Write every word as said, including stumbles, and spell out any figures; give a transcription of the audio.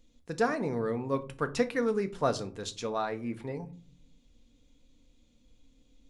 The dining room looked particularly pleasant this July evening.